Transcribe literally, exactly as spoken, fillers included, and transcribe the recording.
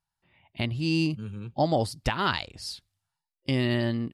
and he mm-hmm. almost dies in